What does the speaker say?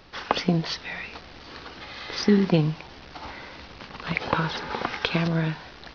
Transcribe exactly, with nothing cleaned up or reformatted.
Seems very soothing, like possibly a camera